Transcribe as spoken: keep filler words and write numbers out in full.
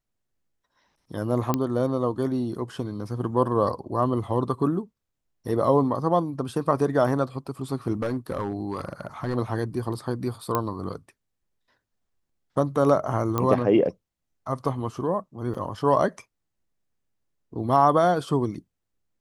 يعني انا الحمد لله، انا لو جالي اوبشن ان اسافر بره واعمل الحوار ده كله، هيبقى اول ما طبعا انت مش هينفع ترجع هنا تحط فلوسك في البنك او آه، حاجه من الحاجات دي، خلاص الحاجات دي خسرانه دلوقتي. فانت لا، اللي هو دي انا حقيقة. افتح مشروع ويبقى مشروع اكل، ومع بقى شغلي.